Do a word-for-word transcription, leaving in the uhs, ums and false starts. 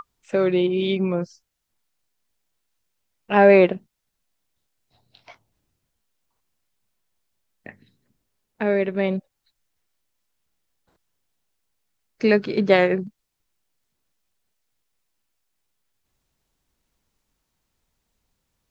Sobrevivimos. A ver, a ver, ven. Lo que ya,